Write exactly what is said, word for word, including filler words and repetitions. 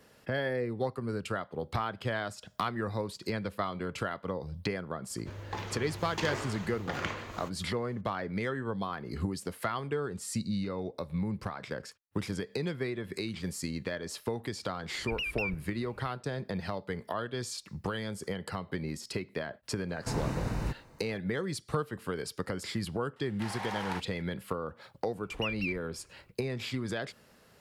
Hey, welcome to the Trapital Podcast. I'm your host and the founder of Trapital, Dan Runcie. Today's podcast is a good one. I was joined by Mary Ramani, who is the founder and C E O of Moon Projects, which is an innovative agency that is focused on short-form video content and helping artists, brands, and companies take that to the next level. And Mary's perfect for this because she's worked in music and entertainment for over twenty years, and she was actually